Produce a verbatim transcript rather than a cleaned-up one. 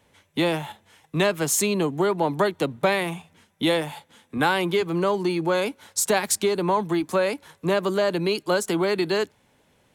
Yeah, never seen a real one break the bank. Yeah, and I ain't give him no leeway. Stacks get him on replay. Never let him eat less they ready to